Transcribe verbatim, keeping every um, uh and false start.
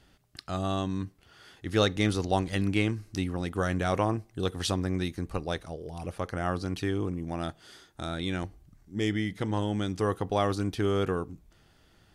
Um, if you like games with long end game that you really grind out on, you're looking for something that you can put like a lot of fucking hours into, and you want to, uh, you know, maybe come home and throw a couple hours into it, or